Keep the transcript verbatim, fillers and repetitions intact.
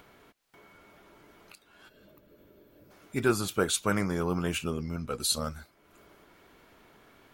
He does this by explaining the illumination of the moon by the sun.